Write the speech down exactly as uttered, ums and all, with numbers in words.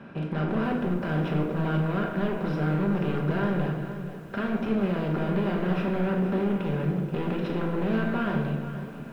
nabwo hati butandikire kumanywa narikuzaana omuri Uganda kandi tiimu ya Uganda ya National Rugby Union eyorekire muno y'amaani